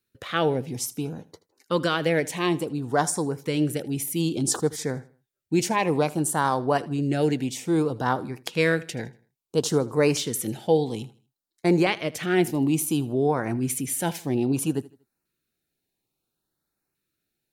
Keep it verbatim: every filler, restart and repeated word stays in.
power of your Spirit. Oh God, there are times that we wrestle with things that we see in Scripture. We try to reconcile what we know to be true about your character, that you are gracious and holy. And yet at times when we see war and we see suffering and we see the